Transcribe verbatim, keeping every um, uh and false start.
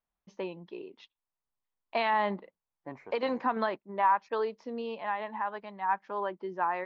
stay engaged. And it didn't come like naturally to me, and I didn't have like a natural like desire